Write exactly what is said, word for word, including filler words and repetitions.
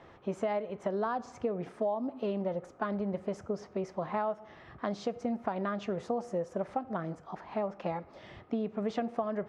He said it's a large-scale reform aimed at expanding the fiscal space for health and shifting financial resources to the front lines of healthcare. The Provision Fund